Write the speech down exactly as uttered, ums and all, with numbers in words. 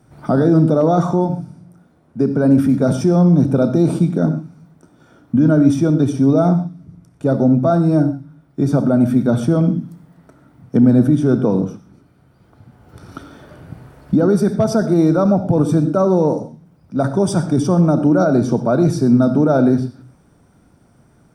Acá hay un trabajo de planificación estratégica, de una visión de ciudad que acompaña esa planificación en beneficio de todos. Y a veces pasa que damos por sentado las cosas que son naturales o parecen naturales,